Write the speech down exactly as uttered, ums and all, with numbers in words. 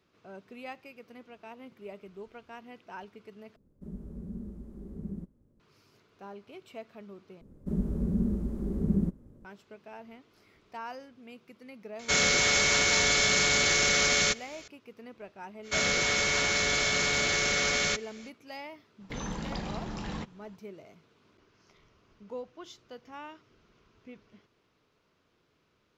क्रिया के कितने प्रकार हैं? क्रिया के दो प्रकार हैं। ताल के कितने? ताल के छह खंड होते हैं। पांच प्रकार हैं। ताल में कितने ग्रह होते हैं? लय के कितने प्रकार हैं? लय विलंबित लय, द्रुत लय और मध्य लय। गोपुच्छ तथा